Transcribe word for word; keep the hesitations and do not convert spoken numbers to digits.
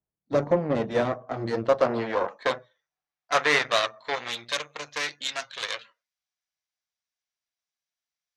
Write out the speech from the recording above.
La commedia, ambientata a New York, aveva come interprete Ina Claire.